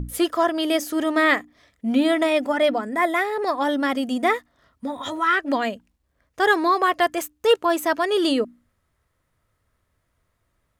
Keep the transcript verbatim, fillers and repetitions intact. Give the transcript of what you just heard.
सिकर्मीले सुरुमा निर्णय गरेभन्दा लामो अलमारी दिँदा म अवाक भएँ, तर मबाट त्यस्तै पैसा पनि लियो।